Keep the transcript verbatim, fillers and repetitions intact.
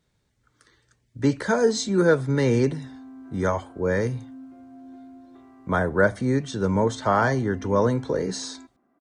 Because you have made Yahweh, my refuge, the Most High, your dwelling place,